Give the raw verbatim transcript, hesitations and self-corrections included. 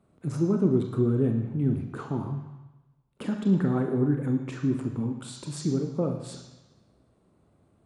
As the weather was good and nearly calm, Captain Guy ordered out two of the boats to see what it was.